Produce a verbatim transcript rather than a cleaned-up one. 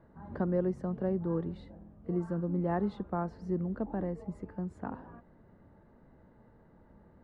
Camelos são traidores. Eles andam milhares de passos e nunca parecem se cansar.